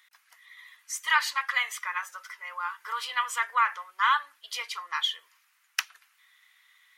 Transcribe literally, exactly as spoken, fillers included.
Straszna klęska nas dotknęła. Grozi nam zagładą, nam i dzieciom naszym.